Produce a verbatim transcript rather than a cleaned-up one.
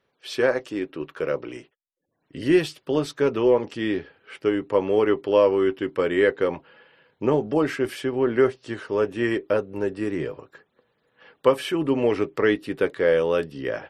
Всякие тут корабли. Есть плоскодонки, что и по морю плавают, и по рекам, но больше всего легких ладей однодеревок. Повсюду может пройти такая ладья.